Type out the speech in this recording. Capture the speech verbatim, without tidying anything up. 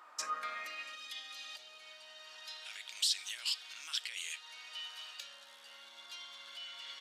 Avec Monseigneur Marc Hayet.